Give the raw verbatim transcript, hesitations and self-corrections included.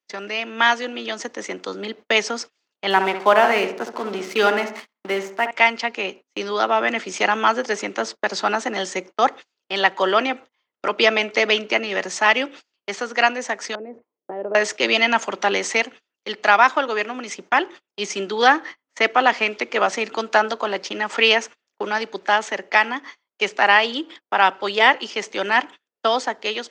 de más de un millón setecientos mil pesos en la mejora de estas condiciones de esta cancha que sin duda va a beneficiar a más de trescientas personas en el sector, en la colonia propiamente veinte aniversario. Estas grandes acciones, la verdad es que vienen a fortalecer el trabajo del gobierno municipal y sin duda sepa la gente que va a seguir contando con la China Frías, con una diputada cercana que estará ahí para apoyar y gestionar todos aquellos